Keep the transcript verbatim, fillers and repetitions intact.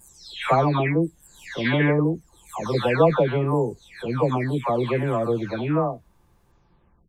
చాలా మంది ఎమ్మెల్యేలు అప్పుడు ప్రజాప్రతినిధులు ఎంతోమంది పాల్గొని ఆ రోజు ఘనంగా